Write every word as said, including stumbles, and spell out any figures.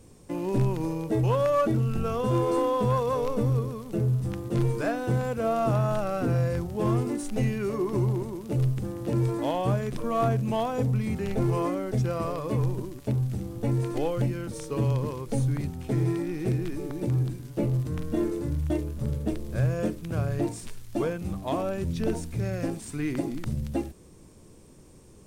Oh, for the love that I once knew, I cried my bleeding heart out for your soft, sweet kiss. At nights when I just can't sleep,